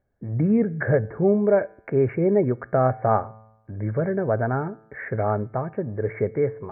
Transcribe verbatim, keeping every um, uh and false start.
दीर्घधूम्रकेशेन युक्ता सा विवर्णवदना श्रान्ता च दृश्यते स्म।